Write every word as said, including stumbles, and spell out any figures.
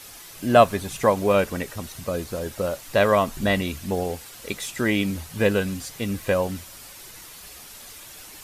love is a strong word when it comes to Bozo, but there aren't many more extreme villains in film.